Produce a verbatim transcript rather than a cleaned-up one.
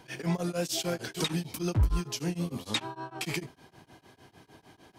In my last track, don't be pull up in your dreams. Kick it.